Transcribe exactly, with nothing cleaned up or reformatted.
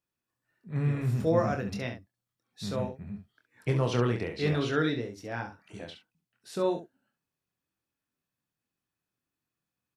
Mm-hmm. Four out of ten. So mm-hmm. in those early days. In yes. those early days, yeah. Yes. So